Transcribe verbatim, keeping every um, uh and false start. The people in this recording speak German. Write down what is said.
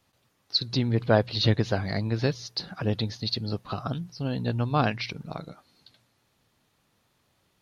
Zudem wird weiblicher Gesang eingesetzt, allerdings nicht im Sopran, sondern in der normalen Stimmlage.